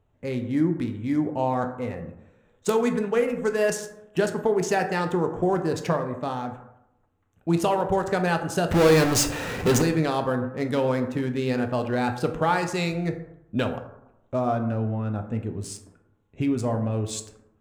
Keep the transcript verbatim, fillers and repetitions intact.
A U B U R N. So we've been waiting for this. Just before we sat down to record this, Charlie five, we saw reports coming out that Seth Williams is leaving Auburn and going to the N F L draft. Surprising no one. Uh, no one. I think it was, he was our most